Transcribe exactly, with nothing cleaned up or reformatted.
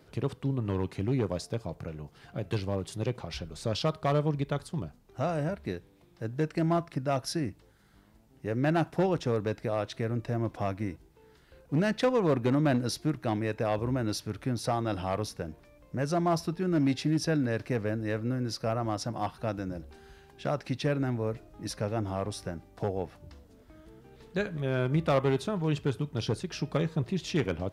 Քերով տունը նորոգելու եւ այստեղ ապրելու, այդ դժվարությունները քաշելու։ Սա շատ կարեւոր գիտակցում է։ Հա, իհարկե, այդ պետք է մատ գիտակցի։ Եվ մենակ փողը չէ որ պետք է աչքերուն թեմը փագի։ Ունեն չէ որ գնում են սպյուրք կամ եթե ապրում են սպյուրքին սանել հարուստ են։ Մեծամասնությունը միջինից էլ ներքև են եւ նույնիսկ կարամ ասեմ աղքատ են։ Շատ քիչերն են որ իսկական հարուստ են փողով։ Դե մի տարբերություն, որ ինչպես դուք նշեցիք, շուկայի խնդիր չի եղել,